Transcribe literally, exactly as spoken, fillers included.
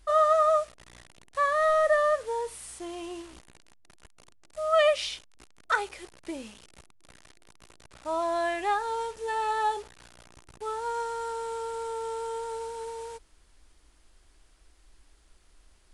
all out of the sea. Wish I could be part of that world.